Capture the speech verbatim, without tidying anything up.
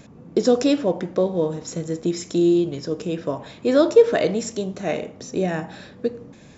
it's okay for people who have sensitive skin it's okay for it's okay for any skin types ya